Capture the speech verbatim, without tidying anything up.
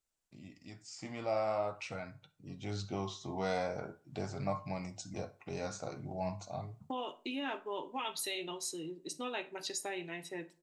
i- it's similar trend. It just goes to where there's enough money to get players that you want, and But yeah, but what I'm saying also, it's not like Manchester United